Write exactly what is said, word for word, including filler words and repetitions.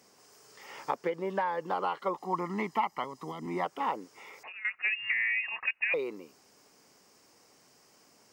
A pene na na rakal kore ni tata o tuanu iatan. Ini.